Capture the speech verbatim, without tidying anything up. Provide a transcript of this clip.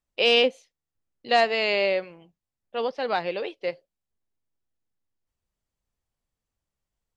Es la de mm, Robo Salvaje, ¿lo viste?